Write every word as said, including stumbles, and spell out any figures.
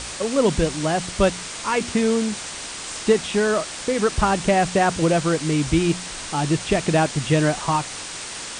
a little bit less, but iTunes, Stitcher, favorite podcast app, whatever it may be, uh, just check it out, Degenerate Hawk